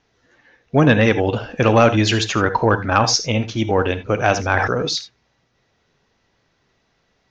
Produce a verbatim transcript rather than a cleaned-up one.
When enabled, it allowed users to record mouse and keyboard input as macros.